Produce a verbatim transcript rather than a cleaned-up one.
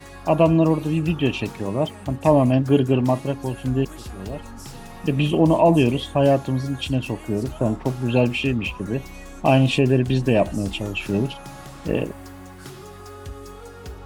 Adamlar orada bir video çekiyorlar. Yani tamamen gır gır matrak olsun diye çekiyorlar. E biz onu alıyoruz, hayatımızın içine sokuyoruz. Yani çok güzel bir şeymiş gibi. Aynı şeyleri biz de yapmaya çalışıyoruz. E,